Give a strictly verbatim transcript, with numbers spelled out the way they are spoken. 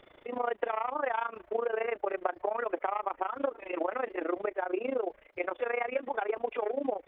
de trabajo, ya pude ver por el balcón lo que estaba pasando, que bueno, el derrumbe que ha habido, que no se veía bien porque había mucho humo